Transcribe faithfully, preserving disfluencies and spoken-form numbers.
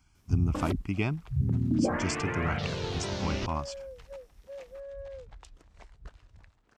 Then the fight began, suggested the racket as the boy paused.